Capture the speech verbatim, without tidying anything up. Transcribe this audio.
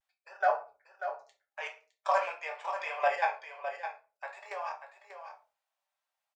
แล้วแล้วไอ้ก้อยมันเตรียมช่วยเตรียมอะไรยังเตรียมอะไรยังอันที่เดียวอ่ะอันที่เดียวอ่ะ